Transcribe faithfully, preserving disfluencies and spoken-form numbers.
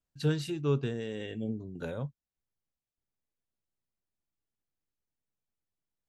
전시도 되는 건가요?